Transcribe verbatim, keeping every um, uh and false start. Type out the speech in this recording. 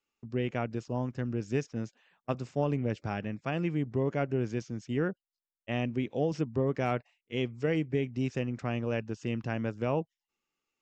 to break out this long-term resistance of the falling wedge pattern. Finally, we broke out the resistance here, and we also broke out a very big descending triangle at the same time as well.